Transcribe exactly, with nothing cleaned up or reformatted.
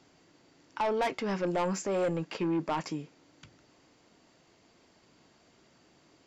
I would like to have a long stay in Kiribati.